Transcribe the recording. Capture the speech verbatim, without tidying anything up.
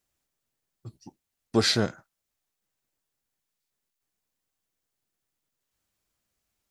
不是，